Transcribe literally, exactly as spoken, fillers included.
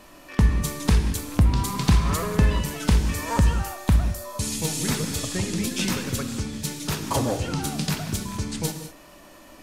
Smoke Reaper, I think you be cheaper, but come on.